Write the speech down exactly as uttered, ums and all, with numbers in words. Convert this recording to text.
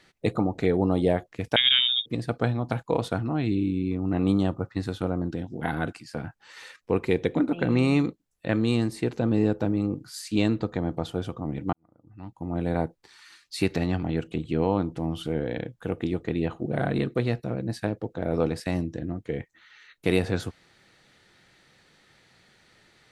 es como que uno ya que está piensa pues en otras cosas, ¿no? Y una niña pues piensa solamente en jugar quizás. Porque te cuento que a Sí. mí, a mí en cierta medida también siento que me pasó eso con mi hermano, ¿no? Como él era siete años mayor que yo, entonces creo que yo quería jugar y él pues ya estaba en esa época adolescente, ¿no? Que quería hacer sus